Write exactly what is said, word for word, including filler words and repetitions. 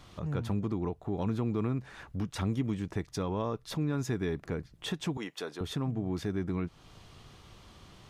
그러니까 음. 정부도 그렇고 어느 정도는 장기 무주택자와 청년 세대, 그러니까 최초 구입자죠. 신혼부부 세대 등을